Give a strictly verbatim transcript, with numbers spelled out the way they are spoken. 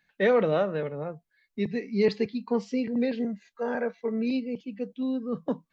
É verdade, é verdade. E, de- e este aqui consigo mesmo focar a formiga e fica tudo.